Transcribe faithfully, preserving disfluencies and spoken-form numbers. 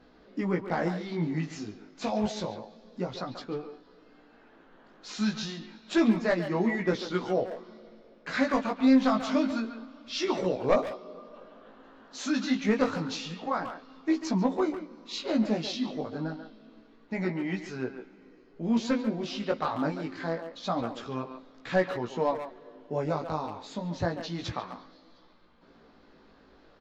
一位白衣女子招手要上车，司机正在犹豫的时候，开到他边上，车子熄火了。司机觉得很奇怪，哎，怎么会现在熄火的呢？那个女子无声无息地把门一开，上了车，开口说：“我要到松山机场。”